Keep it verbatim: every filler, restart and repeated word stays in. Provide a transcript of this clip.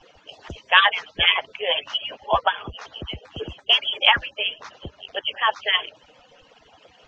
God is that good. He will allow you to do any and everything, but you have to